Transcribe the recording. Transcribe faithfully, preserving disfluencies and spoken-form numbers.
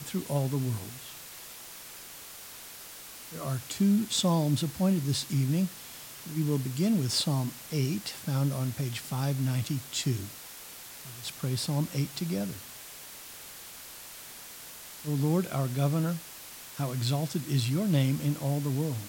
through all the worlds. There are two psalms appointed this evening. We will begin with Psalm eight, found on page five ninety-two. Let's pray Psalm eight together. O Lord, our governor, how exalted is your name in all the world.